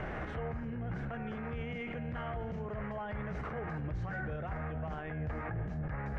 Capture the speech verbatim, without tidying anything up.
Som yn unig yn nawr ymlaen y cwm y saib yr adfair.